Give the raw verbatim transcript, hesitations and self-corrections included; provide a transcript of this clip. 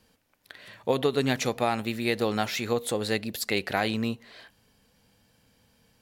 Od dňa, čo Pán vyviedol našich otcov z egyptskej krajiny